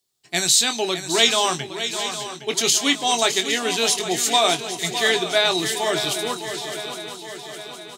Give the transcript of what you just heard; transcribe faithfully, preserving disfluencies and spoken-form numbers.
and assemble a great army, which will sweep on like an irresistible flood and carry the battle as far as this fortress.